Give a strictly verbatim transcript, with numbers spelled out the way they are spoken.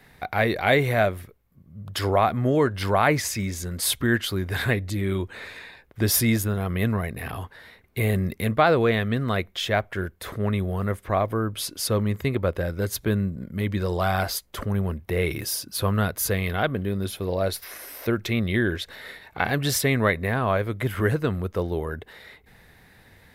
I I have dry, more dry seasons spiritually than I do the season I'm in right now. And and by the way, I'm in like chapter twenty-one of Proverbs. So, I mean, think about that. That's been maybe the last twenty-one days. So I'm not saying I've been doing this for the last thirteen years. I'm just saying right now I have a good rhythm with the Lord.